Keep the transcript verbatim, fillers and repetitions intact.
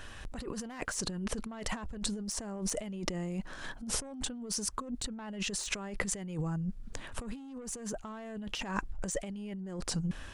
But it was an accident that might happen to themselves any day, and Thornton was as good to manage a strike as anyone, for he was as iron a chap as any in Milton.